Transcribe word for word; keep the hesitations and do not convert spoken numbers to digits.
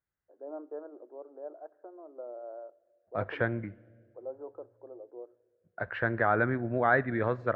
دايما بيعمل الادوار اللي هي الاكشن ولا ولا كل اكشنجي. ولا جوكر في كل الادوار؟ اكشنجي عالمي ومو عادي بيهزر